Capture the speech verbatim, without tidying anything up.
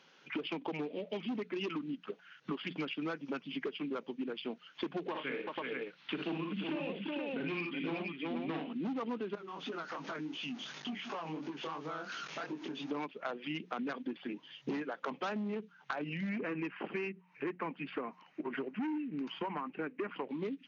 situation comme on, on vient de créer l'O N I P, l'Office national d'identification de la population. C'est pourquoi faire, pas faire. C'est pour nous dire mais nous, nous disons non. Nous avons déjà lancé la campagne ici. Touche femme deux cent vingt, pas de présidence à vie en R D C. Et la campagne a eu un effet retentissant. Aujourd'hui, nous sommes en train d'informer